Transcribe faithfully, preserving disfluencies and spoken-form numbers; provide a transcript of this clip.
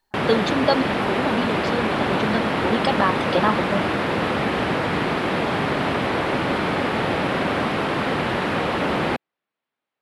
Từ trung tâm thành phố mà đi Đồ Sơn và từ trung tâm thành phố đi Cát Bà thì cái nào gần hơn?